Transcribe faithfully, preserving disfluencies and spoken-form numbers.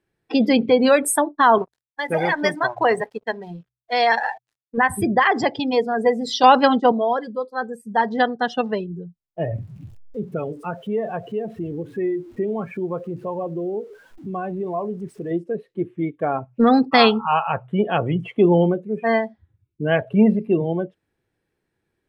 aqui do interior de São Paulo. Mas é, é a mesma Paulo. coisa aqui também. É, na cidade aqui mesmo, às vezes chove onde eu moro e do outro lado da cidade já não está chovendo. É. Então, aqui, aqui é assim, você tem uma chuva aqui em Salvador, mas em Lauro de Freitas, que fica não tem. A, a, a vinte quilômetros, é. né, quinze quilômetros,